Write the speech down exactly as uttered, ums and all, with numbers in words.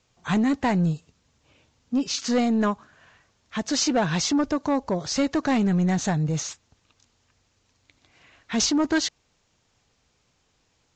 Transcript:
あなたにに出演の初芝橋本高校生徒会の皆さんです。橋本